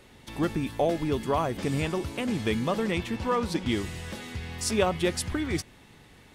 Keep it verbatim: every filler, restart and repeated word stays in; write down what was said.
Grippy all-wheel drive can handle anything Mother Nature throws at you. See objects previously